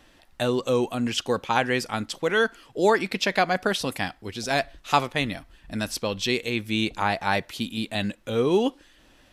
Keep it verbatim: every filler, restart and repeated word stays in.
L O underscore Padres on Twitter, or you could check out my personal account, which is at Javapeno, and that's spelled J A V I I P E N O.